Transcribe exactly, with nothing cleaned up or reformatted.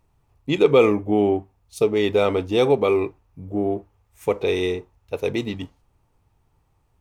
ɗiɗaɓal goo so ɓeydama jeegoɓal goo fotaye tataɓe ɗiɗi.